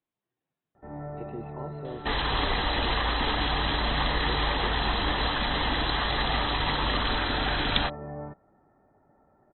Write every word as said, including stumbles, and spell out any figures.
It is also